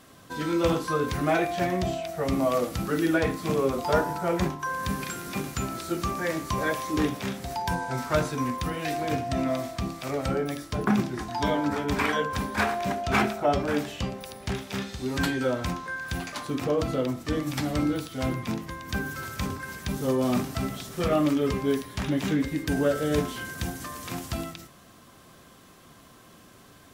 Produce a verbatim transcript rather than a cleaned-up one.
Even though it's a dramatic change from a really light to a darker color, the super paint's actually impressing me pretty good, you know. I, don't, I didn't expect it. This is going really good. Good coverage. We don't need uh, two coats, I don't think, not on this job. So uh, just put it on a little thick. Make sure you keep a wet edge.